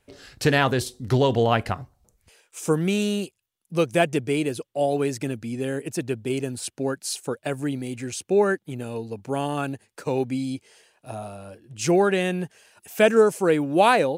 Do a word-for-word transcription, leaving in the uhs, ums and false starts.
to now this global icon? For me, look, that debate is always going to be there. It's a debate in sports for every major sport. You know, LeBron, Kobe, uh, Jordan, Federer for a while